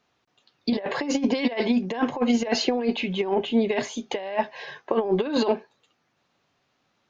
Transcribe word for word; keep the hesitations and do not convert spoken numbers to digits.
Il a présidé la ligue d'improvisation étudiante universitaire pendant deux ans.